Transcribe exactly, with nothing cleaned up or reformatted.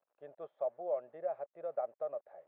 କିନ୍ତୁ ସବୁ ଅଣ୍ଡିରା ହାତୀର ଦାନ୍ତ ନଥାଏ।